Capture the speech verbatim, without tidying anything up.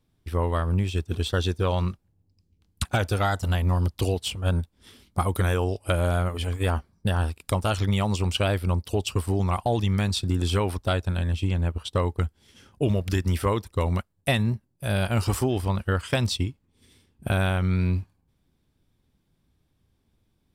niveau waar we nu zitten. Dus daar zit wel een, uiteraard een enorme trots. En, maar ook een heel, uh, hoe zeg ik, ja, ja, ik kan het eigenlijk niet anders omschrijven dan trots gevoel naar al die mensen die er zoveel tijd en energie in hebben gestoken om op dit niveau te komen. En uh, een gevoel van urgentie. Um,